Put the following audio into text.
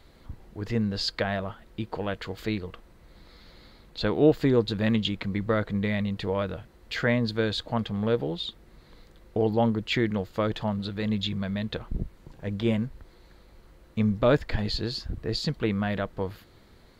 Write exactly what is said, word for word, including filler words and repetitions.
within the scalar equilateral field. So all fields of energy can be broken down into either transverse quantum levels or longitudinal photons of energy momenta. Again, in both cases, they're simply made up of